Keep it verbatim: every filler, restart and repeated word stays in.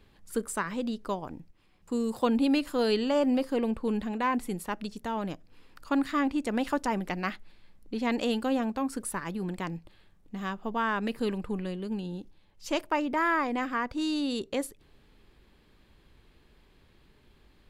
ศึกษาให้ดีก่อนคือคนที่ไม่เคยเล่นไม่เคยลงทุนทางด้านสินทรัพย์ดิจิทัลเนี่ยค่อนข้างที่จะไม่เข้าใจเหมือนกันนะดิฉันเองก็ยังต้องศึกษาอยู่เหมือนกันนะคะเพราะว่าไม่เคยลงทุนเลยเรื่องนี้เช็คไปได้นะคะที่ S